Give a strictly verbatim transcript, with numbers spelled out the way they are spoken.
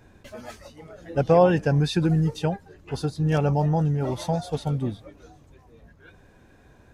La parole est à Monsieur Dominique Tian, pour soutenir l'amendement numéro cent soixante-douze.